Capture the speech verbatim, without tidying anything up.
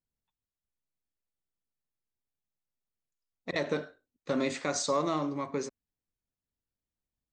É, ta- também ficar só na- numa coisa.